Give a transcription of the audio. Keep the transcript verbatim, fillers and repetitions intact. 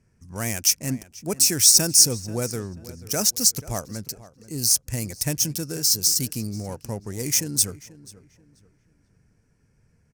branch. And what's your sense of whether the Justice Department is paying attention to this, is seeking more appropriations, or?